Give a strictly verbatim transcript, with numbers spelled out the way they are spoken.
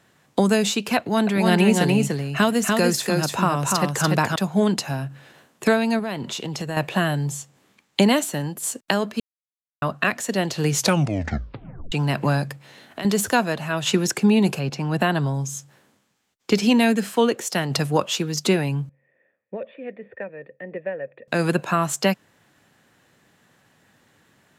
Although she kept wondering, wondering uneasily, uneasily how this how ghost this from her past, past had come had back come to haunt her, throwing a wrench into their plans. In essence, L P accidentally stumbled on the network and discovered how she was communicating with animals. Did he know the full extent of what she was doing, what she had discovered and developed over the past decade?